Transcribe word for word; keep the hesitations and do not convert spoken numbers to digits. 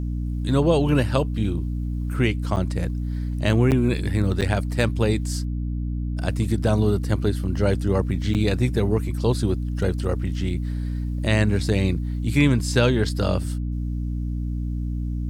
you know what, we're going to help you create content. And we're even, you know, they have templates. I think you can download the templates from DriveThruRPG. I think they're working closely with DriveThruRPG. And they're saying you can even sell your stuff